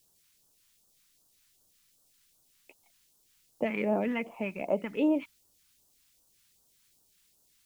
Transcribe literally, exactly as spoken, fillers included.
طيب هقول لك حاجة، طب ايه